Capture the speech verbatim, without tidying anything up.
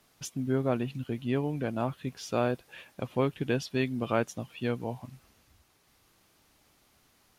Die ersten bürgerlichen Regierung der Nachkriegszeit erfolgte deswegen bereits nach vier Wochen.